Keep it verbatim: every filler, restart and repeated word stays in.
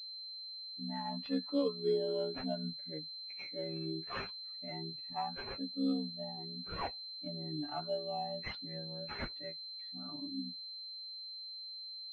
Magical realism portrays fantastical events in an otherwise realistic tone.